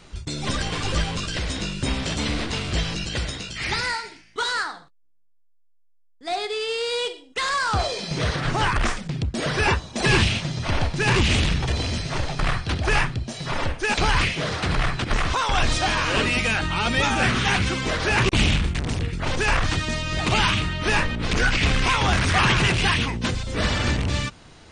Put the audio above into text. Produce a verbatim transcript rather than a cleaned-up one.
Power attack!